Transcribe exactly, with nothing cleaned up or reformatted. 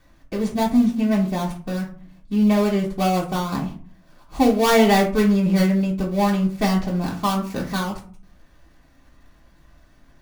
It was nothing human, Jasper. You know it as well as I. Oh, why did I bring you here to meet the warning phantom that haunts your house?